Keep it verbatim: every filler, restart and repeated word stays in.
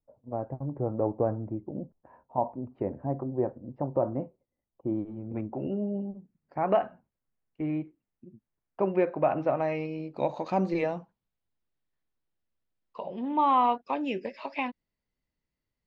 Và thông thường đầu tuần thì cũng họp triển khai công việc trong tuần ấy, thì mình cũng khá bận. Thì công việc của bạn dạo này có khó khăn gì không? Cũng ờ, có nhiều cái khó khăn.